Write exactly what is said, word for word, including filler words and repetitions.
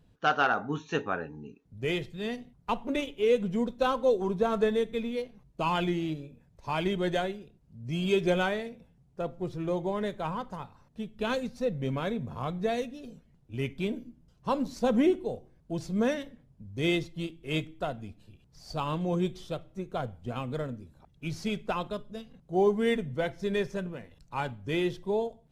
তা তারা বুঝতে পারেননি। देश ने अपनी एकजुटता को ऊर्जा देने के लिए ताली थाली बजाई, दिए जलाए। तब कुछ लोगों ने कहा था कि क्या इससे बीमारी भाग जाएगी, लेकिन हम सभी को उसमें देश की एकता दिखी, सामूहिक शक्ति का जागरण दिखा। इसी ताकत ने कोविड वैक्सीनेशन में आज देश को